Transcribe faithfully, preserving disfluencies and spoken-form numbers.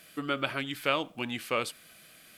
remember how you felt when you first